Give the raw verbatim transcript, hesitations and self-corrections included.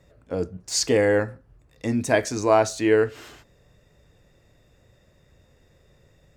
a scare in Texas last year.